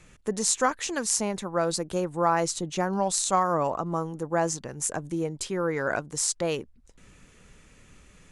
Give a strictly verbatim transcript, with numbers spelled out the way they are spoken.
The destruction of Santa Rosa gave rise to general sorrow among the residents of the interior of the state.